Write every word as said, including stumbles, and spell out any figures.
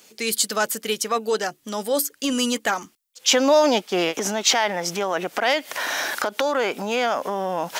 две тысячи двадцать третьего года, но ВОС и ныне там. Чиновники изначально сделали проект, который не